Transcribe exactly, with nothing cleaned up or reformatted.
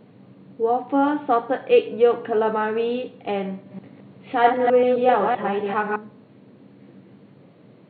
waffle Salted Egg Yolk Calamari and Shan Rui Yao Cai Tang